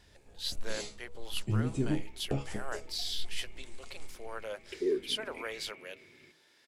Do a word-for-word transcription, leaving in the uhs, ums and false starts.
that people's roommates or parents should be looking for to sort of raise a red